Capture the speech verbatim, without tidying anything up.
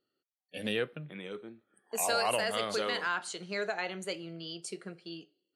In the open? In the open. So oh, it says equipment so, option. Here are the items that you need to compete